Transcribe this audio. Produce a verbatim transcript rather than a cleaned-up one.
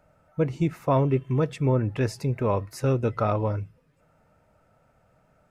But he found it much more interesting to observe the Kawan.